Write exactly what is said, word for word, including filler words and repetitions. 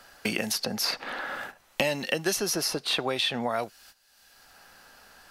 instance. And, and this is a situation where I